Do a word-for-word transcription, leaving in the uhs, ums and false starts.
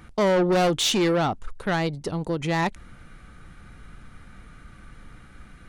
"Oh, well, cheer up," cried Uncle Jack.